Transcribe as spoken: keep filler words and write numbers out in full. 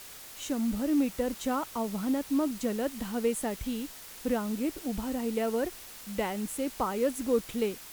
शंभर मीटरच्या आव्हानात्मक जलद धावेसाठी रांगेत उभा राहिल्यावर डॅनचे पायच गोठले.